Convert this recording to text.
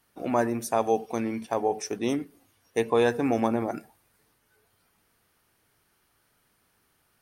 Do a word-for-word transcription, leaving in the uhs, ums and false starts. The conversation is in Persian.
اومدیم ثواب کنیم کباب شدیم حکایت مامان منه.